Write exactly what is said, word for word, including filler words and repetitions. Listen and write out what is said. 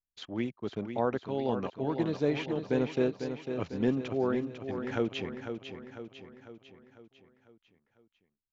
week with an article on the organizational benefits of mentoring and coaching.